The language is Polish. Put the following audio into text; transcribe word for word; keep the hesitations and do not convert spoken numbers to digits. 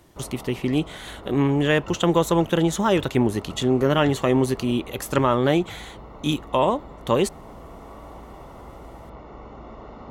w tej chwili, że puszczam go osobom, które nie słuchają takiej muzyki, czyli generalnie słuchają muzyki ekstremalnej i o, to jest